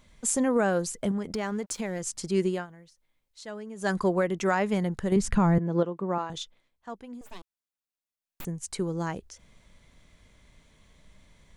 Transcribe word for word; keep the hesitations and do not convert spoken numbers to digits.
Wilson arose and went down the terrace to do the honors, showing his uncle where to drive in and put his car in the little garage, helping his license to alight.